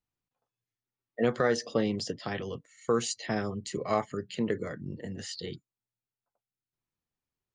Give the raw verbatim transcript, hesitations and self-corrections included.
Enterprise claims the title of "first town to offer kindergarten in the state".